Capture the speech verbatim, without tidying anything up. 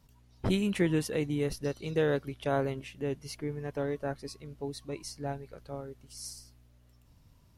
He introduced ideas that indirectly challenged the discriminatory taxes imposed by Islamic authorities.